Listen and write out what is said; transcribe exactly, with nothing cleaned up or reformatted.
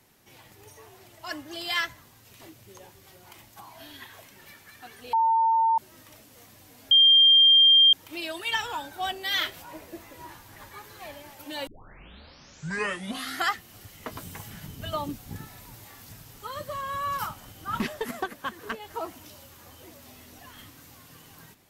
อ่อนเพลียอ่อนเพลียอ่อนเพลียหมิวไม่เราสองคนน่ะเหนื่อยเหนื่อยมากเป็นลมโซ่โซ่น้อง